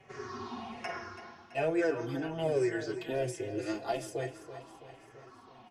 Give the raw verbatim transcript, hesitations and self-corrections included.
Now we have one hundred milliliters of kerosene in ice like